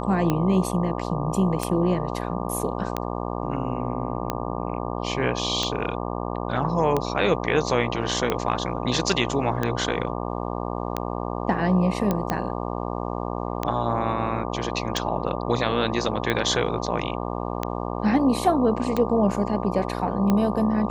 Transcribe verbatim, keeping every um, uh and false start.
化于内心的平静的修炼的场所。嗯，确实。然后还有别的噪音，就是舍友发生的。你是自己住吗？还是有舍友？咋了？你的舍友咋了？啊、呃，就是挺吵的。我想问问你怎么对待舍友的噪音？啊，你上回不是就跟我说他比较吵了，你没有跟他